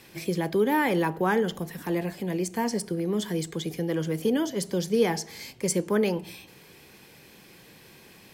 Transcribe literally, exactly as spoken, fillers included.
Legislatura en la cual los concejales regionalistas estuvimos a disposición de los vecinos. Estos días que se ponen